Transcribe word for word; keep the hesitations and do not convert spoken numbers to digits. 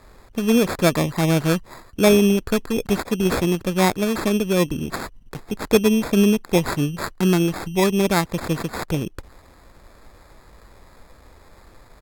The real struggle, however, lay in the appropriate distribution of the Rattlers and the Robies, the Fitzgibbons and the McPhersons, among the subordinate officers of state.